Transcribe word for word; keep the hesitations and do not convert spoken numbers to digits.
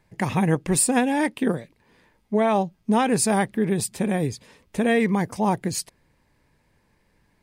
one hundred percent accurate. Well, not as accurate as today's. Today, my clock is